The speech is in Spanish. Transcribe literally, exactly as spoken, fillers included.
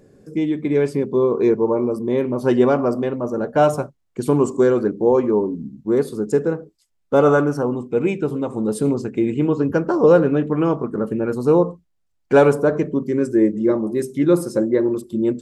que yo quería ver si me puedo eh, robar las mermas, o sea, llevar las mermas a la casa, que son los cueros del pollo, huesos, etcétera, para darles a unos perritos, una fundación, no sé qué. Y dijimos, encantado, dale, no hay problema, porque al final eso se vota. Claro está que tú tienes de, digamos, diez kilos, te saldrían unos quinientos